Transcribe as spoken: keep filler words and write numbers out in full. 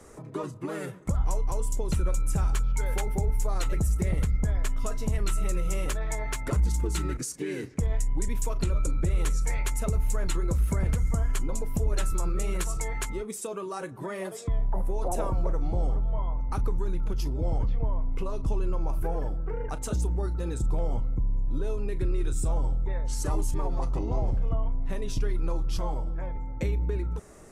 goes bland. I, I was posted up top, four four five, like stand. Clutching hammers hand in hand. Got this pussy nigga scared. We be fucking up them bands. Tell a friend, bring a friend. Number four, that's my mans. Yeah, we sold a lot of grams. Full time with a mom. I could really put you on. Plug calling on my phone. I touch the work, then it's gone. Lil nigga need a song. Sour smell my cologne. Henny straight, no charm. Eight Billy.